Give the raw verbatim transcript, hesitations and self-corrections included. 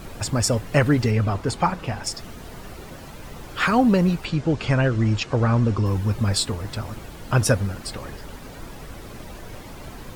ask myself every day about this podcast. How many people can I reach around the globe with my storytelling on Seven Minute Stories?